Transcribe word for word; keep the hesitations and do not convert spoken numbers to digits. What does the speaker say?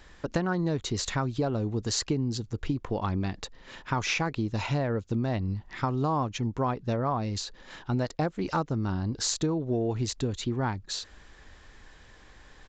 But then I noticed how yellow were the skins of the people I met, how shaggy the hair of the men, how large and bright their eyes, and that every other man still wore his dirty rags.